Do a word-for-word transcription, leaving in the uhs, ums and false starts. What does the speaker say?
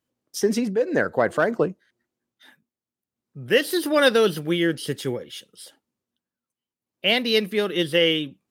since he's been there, quite frankly. This is one of those weird situations. Andy Enfield is a